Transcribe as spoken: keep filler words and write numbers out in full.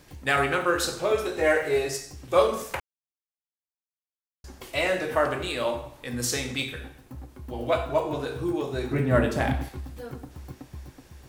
Now remember, suppose that there is both and a carbonyl in the same beaker. Well, what, what will the, who will the Grignard attack? The